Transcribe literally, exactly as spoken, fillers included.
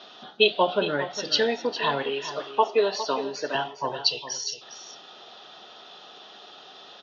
He often wrote satirical parodies of popular songs about politics.